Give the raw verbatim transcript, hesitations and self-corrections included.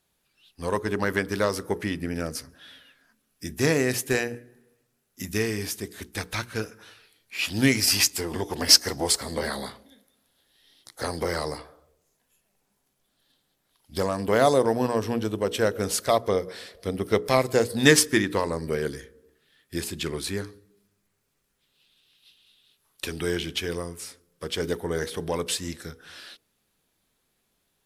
Noroc că te mai ventilează copiii dimineața. Ideea este, ideea este că te atacă și nu există lucru mai scârbos ca îndoiala. Ca îndoiala. De la îndoială românul ajunge după aceea când scapă, pentru că partea nespirituală a îndoielii este gelozia. Te îndoiești de ceilalți, după aceea de acolo este o boală psihică.